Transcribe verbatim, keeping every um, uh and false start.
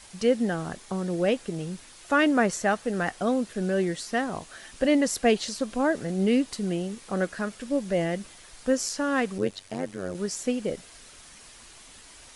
did not, on awakening, find myself in my own familiar cell, but in a spacious apartment, new to me, on a comfortable bed, beside which Edra was seated.